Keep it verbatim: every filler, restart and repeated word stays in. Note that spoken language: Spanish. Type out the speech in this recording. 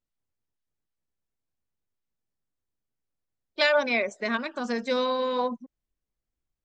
Claro, Nieves, déjame entonces yo